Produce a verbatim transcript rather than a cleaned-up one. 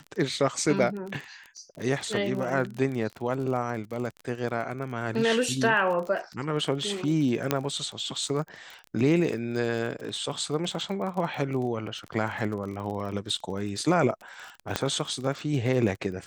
الشخص ده مهم. يحصل ايه ايوه بقى؟ ايوه. الدنيا تولع، البلد تغرق، انا ماليش ملوش فيه. دعوة بقى. انا مش ماليش مم. فيه، انا باصص على الشخص ده. ليه؟ لان الشخص ده مش عشان بقى هو حلو ولا شكلها حلو ولا هو لابس كويس، لا لا، عشان الشخص ده فيه هالة كده